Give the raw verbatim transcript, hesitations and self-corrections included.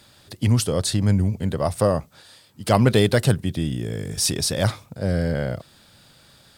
et endnu større tema nu, end det var før. I gamle dage, der kaldte vi det C S R.